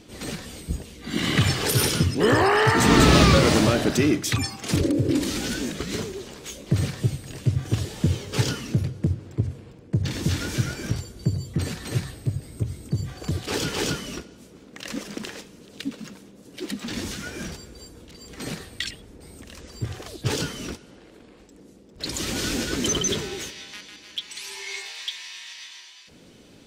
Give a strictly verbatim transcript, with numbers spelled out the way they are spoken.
This looks a lot better than my fatigues.